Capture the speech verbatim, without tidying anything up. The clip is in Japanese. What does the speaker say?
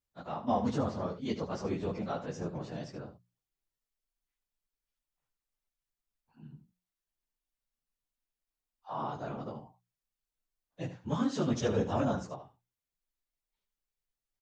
なんか、まあもちろんその家とかそういう条件があったりするかもしれないですけど。うん、ああ、なるほど。え、マンションの規約でダメなんですか？